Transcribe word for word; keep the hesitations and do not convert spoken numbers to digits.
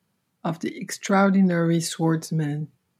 of the extraordinary swordsman.